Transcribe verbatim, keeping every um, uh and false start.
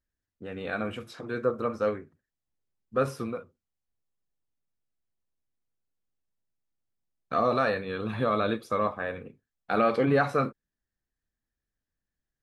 يعني انا ما شفتش حد بيضرب درامز قوي. بس ون... اه لا يعني لا يعلى عليه بصراحه يعني. لو هتقول لي احسن